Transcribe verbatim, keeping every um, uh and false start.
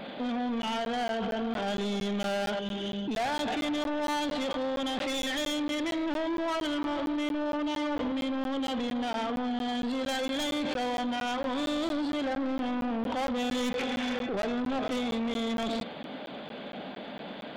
عذابا أليما لكن الراسخون في العلم منهم والمؤمنون يؤمنون بما أنزل إليك وما أنزل من قبلك والمقيمين